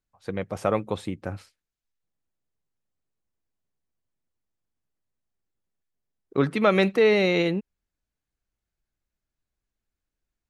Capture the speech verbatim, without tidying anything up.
Se me pasaron cositas. Últimamente,